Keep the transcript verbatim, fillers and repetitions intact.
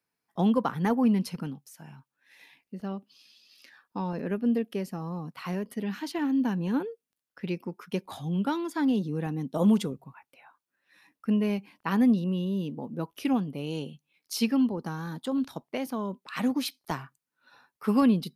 언급 안 하고 있는 책은 없어요. 그래서 어 여러분들께서 다이어트를 하셔야 한다면 그리고 그게 건강상의 이유라면 너무 좋을 것 같아요. 근데 나는 이미 뭐 몇 킬로인데 지금보다 좀 더 빼서 마르고 싶다. 그건 인제